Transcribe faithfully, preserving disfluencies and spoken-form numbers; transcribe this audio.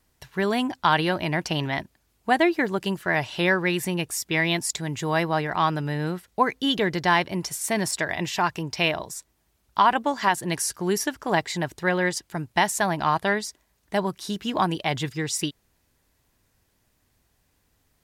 Thrilling audio entertainment. Whether you're looking for a hair-raising experience to enjoy while you're on the move or eager to dive into sinister and shocking tales, Audible has an exclusive collection of thrillers from best-selling authors that will keep you on the edge of your seat.